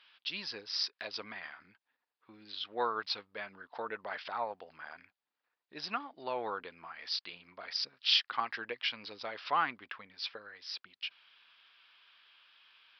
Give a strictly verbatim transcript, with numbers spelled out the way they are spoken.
Jesus, as a man, whose words have been recorded by fallible men, is not lowered in my esteem by such contradictions as I find between his very speech.